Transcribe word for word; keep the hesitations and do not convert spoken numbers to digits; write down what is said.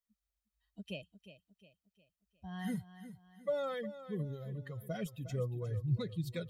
Okay, okay, okay, okay, okay. Bye. Bye. Bye. Bye. Oh, yeah, look how fast you drove away. Like he's got